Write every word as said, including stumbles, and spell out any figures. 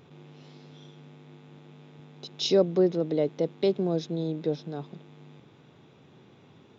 ты че быдло блядь ты опять можешь мне ебешь нахуй